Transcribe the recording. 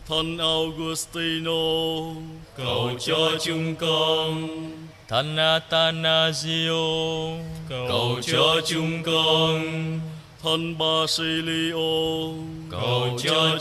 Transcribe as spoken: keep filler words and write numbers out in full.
Thánh Augustino, cầu cho chúng con. Thánh Athanasio, cầu cho chúng con. Thánh Basilio, cầu cho